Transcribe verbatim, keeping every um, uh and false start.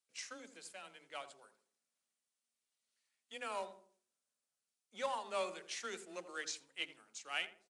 Truth is found in God's word. You know, you all know that truth liberates from ignorance, right?